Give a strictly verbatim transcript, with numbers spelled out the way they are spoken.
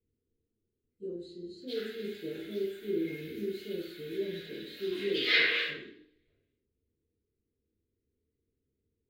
有时设计者会自然预设使用者是乐手。